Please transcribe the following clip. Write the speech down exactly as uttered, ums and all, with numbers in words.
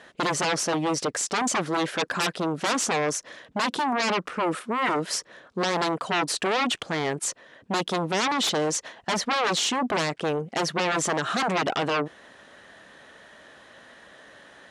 It is also used extensively for caulking vessels, making waterproof roofs, lining cold storage plants, making varnishes, as well as shoe blacking, as well as in a hundred other